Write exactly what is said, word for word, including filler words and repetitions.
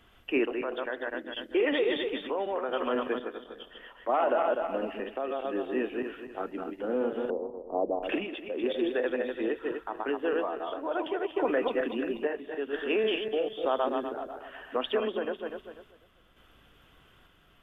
querer praticar esses que vão para as manifestações, para manifestar os desejos, a de mudança, a da crítica, esses devem ser preservados. Agora, aquele que comete crime deve ser responsabilizado. Nós temos